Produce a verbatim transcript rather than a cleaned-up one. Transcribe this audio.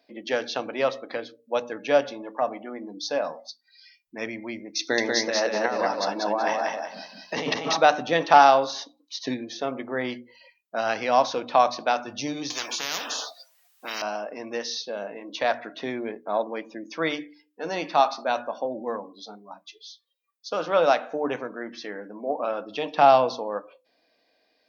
to judge somebody else, because what they're judging, they're probably doing themselves. Maybe we've experienced, experienced that, that in our lives. I know I have. He talks about the Gentiles to some degree. Uh, he also talks about the Jews themselves uh, in this uh, in chapter two all the way through three, and then he talks about the whole world is unrighteous. So it's really like four different groups here: the more, uh, the Gentiles, or